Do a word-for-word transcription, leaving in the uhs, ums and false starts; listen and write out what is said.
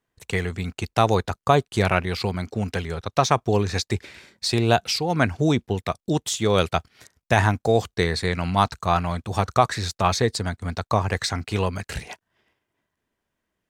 Retkeilyvinkki: tavoita kaikkia Radio Suomen kuuntelijoita tasapuolisesti, sillä Suomen huipulta Utsjoelta tähän kohteeseen on matkaa noin tuhatkaksisataaseitsemänkymmentäkahdeksan kilometriä.